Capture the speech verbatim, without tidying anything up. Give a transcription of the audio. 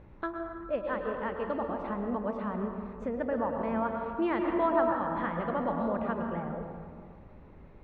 อ่ะเอะอะเอะอะแกก็บอกว่าฉันบอกว่าฉันฉันจะไปบอกแม่ว่าเนี่ยพี่โป้ทำของหายแล้วก็มาบอกว่าโมทำอีกแล้ว